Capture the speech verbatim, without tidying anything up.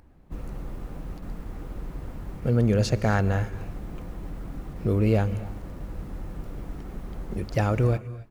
มันมันอยู่ราชการนะรู้หรือยังหยุดยาวด้วย